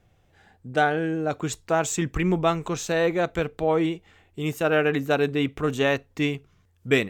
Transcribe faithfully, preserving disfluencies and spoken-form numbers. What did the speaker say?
dall'acquistarsi il primo banco Sega per poi iniziare a realizzare dei progetti. Bene,